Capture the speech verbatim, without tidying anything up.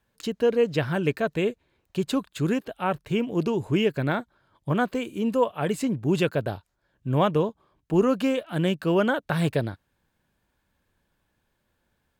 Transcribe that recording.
ᱪᱤᱛᱟᱹᱨ ᱨᱮ ᱡᱟᱦᱟᱸ ᱞᱮᱠᱟᱛᱮ ᱠᱤᱪᱷᱩᱠ ᱪᱩᱨᱤᱛ ᱟᱨ ᱛᱷᱤᱢ ᱩᱫᱩᱜ ᱦᱩᱭ ᱟᱠᱟᱱᱟ ᱚᱱᱟᱛᱮ ᱤᱧ ᱫᱚ ᱟᱹᱲᱤᱥᱤᱧ ᱵᱩᱡᱷ ᱟᱠᱟᱫᱟ ᱾ ᱱᱚᱶᱟ ᱫᱚ ᱯᱩᱨᱟᱹᱜᱮ ᱟᱹᱱᱟᱹᱭᱠᱟᱹᱣᱟᱱᱟᱜ ᱛᱟᱦᱮᱸ ᱠᱟᱱᱟ ᱾